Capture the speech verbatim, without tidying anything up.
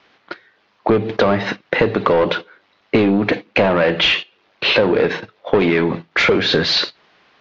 Gwibdaith pibgod, uwd garej, llywydd, hoyw, trowsus.